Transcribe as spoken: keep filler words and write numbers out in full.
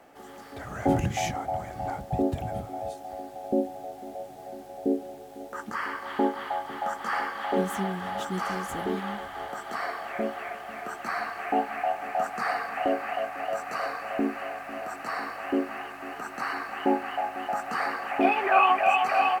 The revolution will not be televised. Les images n'étaient rien. Hello.